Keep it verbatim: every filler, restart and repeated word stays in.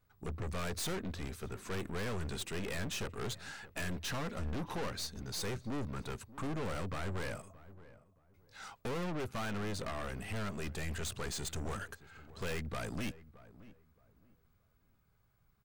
would provide certainty for the freight rail industry and shippers and chart a new course in the safe movement of crude oil by rail. Oil refineries are inherently dangerous places to work, plagued by leaks.